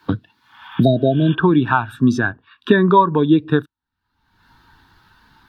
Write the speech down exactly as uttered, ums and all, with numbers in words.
و با من طوری حرف میزد که انگار با یک طفل